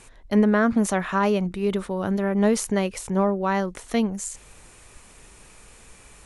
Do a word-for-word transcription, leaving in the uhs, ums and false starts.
and the mountains are high and beautiful, and there are no snakes nor wild things.